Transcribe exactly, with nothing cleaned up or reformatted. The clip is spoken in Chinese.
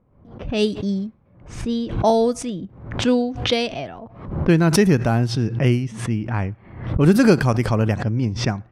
K E C O Z 猪 J L。 对，那这题的答案是 A C I。 我觉得这个考题考了两个面向，